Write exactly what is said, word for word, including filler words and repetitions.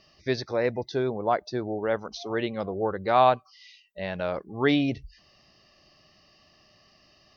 physically able to and would like to, we'll reverence the reading of the Word of God and uh, read